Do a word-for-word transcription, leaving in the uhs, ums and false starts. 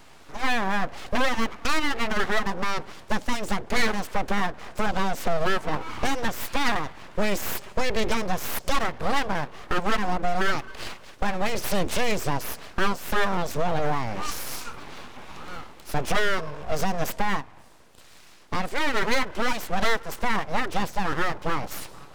Yeah, you don't have anything to do with the things that God has prepared for those who love Him. In the Spirit, we, we begin to get a glimmer of what it will be like when we see Jesus, our sorrows really raise. So John is in the Spirit. And if you're in a hard place without the Spirit, you're just in a hard place.